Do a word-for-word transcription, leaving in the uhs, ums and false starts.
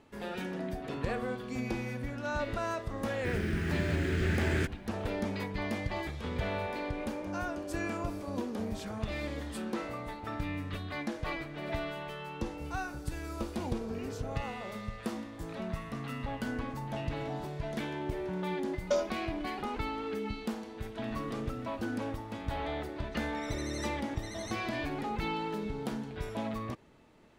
Never give your love, my friend, unto a foolish heart, unto a foolish heart.